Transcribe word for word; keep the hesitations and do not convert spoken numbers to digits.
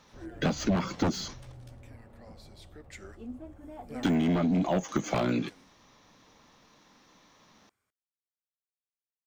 Das macht es denn niemandem aufgefallen.